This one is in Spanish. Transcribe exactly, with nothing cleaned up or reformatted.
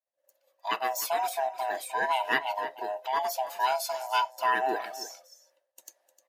La canción es un último suave y rápido con claras influencias de The Ruins.